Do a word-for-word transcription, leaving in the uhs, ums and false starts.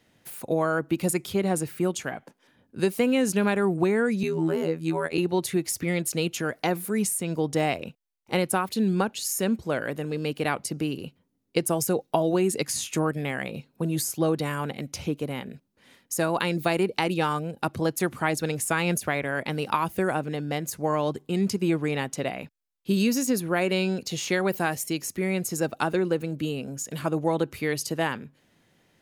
or because a kid has a field trip. The thing is, no matter where you live, you are able to experience nature every single day. And it's often much simpler than we make it out to be. It's also always extraordinary when you slow down and take it in. So I invited Ed Yong, a Pulitzer Prize-winning science writer and the author of An Immense World, into the arena today. He uses his writing to share with us the experiences of other living beings and how the world appears to them.